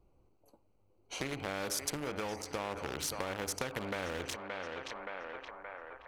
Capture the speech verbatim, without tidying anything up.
She has two adult daughters by her second marriage.